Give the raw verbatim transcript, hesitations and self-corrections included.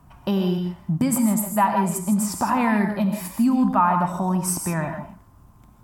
a business that is inspired and fueled by the Holy Spirit.